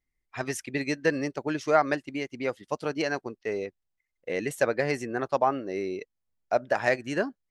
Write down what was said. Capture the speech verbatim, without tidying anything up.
حافز كبير جدًا إن أنت كل شوية عمّال تبيع، تبيع. وفي الفترة دي أنا كنت آآ لسه باجهّز إن أنا طبعًا آآ أبدأ حياة جديدة.